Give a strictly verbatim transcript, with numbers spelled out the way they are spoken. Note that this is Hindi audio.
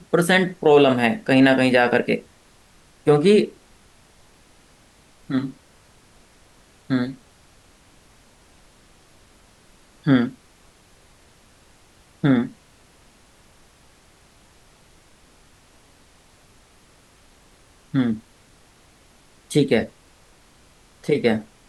परसेंट प्रॉब्लम है कहीं ना कहीं जा करके, क्योंकि हम्म हम्म हम्म हम्म हम्म ठीक है। ठीक है।